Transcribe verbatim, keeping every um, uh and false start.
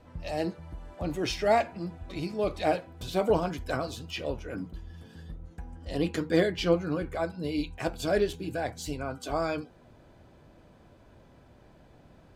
And when Verstraeten, he looked at several hundred thousand children, and he compared children who had gotten the hepatitis B vaccine on time